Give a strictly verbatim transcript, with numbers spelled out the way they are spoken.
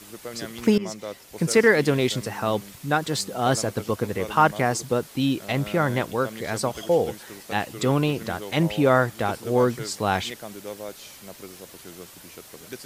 Please consider a donation to help not just us at the Book of the Day podcast, but the N P R network as a whole at donate dot n p r dot org slash